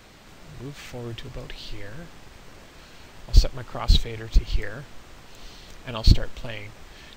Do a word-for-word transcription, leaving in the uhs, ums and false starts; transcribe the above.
move forward to about here. I'll set my crossfader to here, and I'll start playing.